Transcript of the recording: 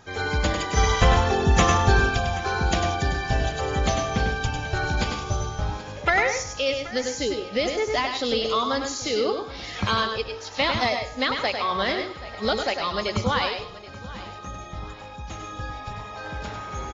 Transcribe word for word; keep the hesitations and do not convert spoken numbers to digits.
The soup. This is actually almond soup. Um, it, it, smell, uh, it smells like almond, looks like almond, it's white.